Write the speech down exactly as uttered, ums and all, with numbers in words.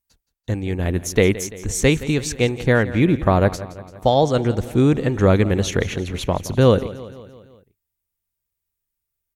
In the United States, the safety of skincare and beauty products falls under the Food and Drug Administration's responsibility.